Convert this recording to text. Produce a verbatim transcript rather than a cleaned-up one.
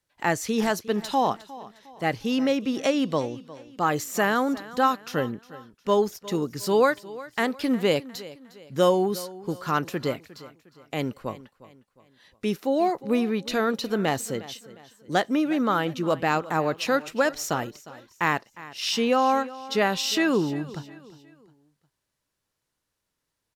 as he has been taught, that he may be able, by sound doctrine, both to exhort and convict those who contradict." End quote. Before we return to the message, let me remind you about our church website at shear jashub